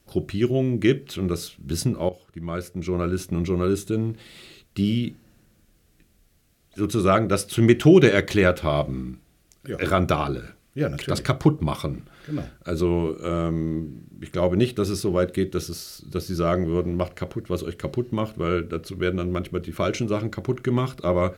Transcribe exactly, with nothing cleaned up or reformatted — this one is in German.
Gruppierungen gibt, und das wissen auch die meisten Journalisten und Journalistinnen, die sozusagen das zur Methode erklärt haben, ja. Randale, ja, natürlich. Das Kaputtmachen. Genau. Also ähm, ich glaube nicht, dass es so weit geht, dass, es, dass sie sagen würden, macht kaputt, was euch kaputt macht, weil dazu werden dann manchmal die falschen Sachen kaputt gemacht, aber